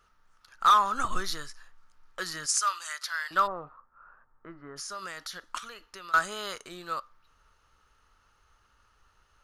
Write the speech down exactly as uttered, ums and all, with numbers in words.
I don't know. It's just, it's just something had turned on. It just something had clicked in my head. You know.